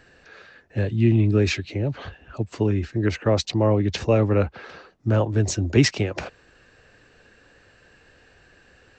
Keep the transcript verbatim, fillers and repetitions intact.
at Union Glacier Camp. Hopefully, fingers crossed, tomorrow we get to fly over to Mount Vinson Base Camp.